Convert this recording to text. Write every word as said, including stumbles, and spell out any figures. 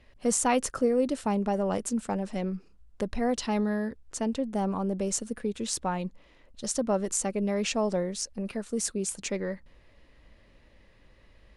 his sights clearly defined by the lights in front of him. The paratimer centered them on the base of the creature's spine, just above its secondary shoulders, and carefully squeezed the trigger.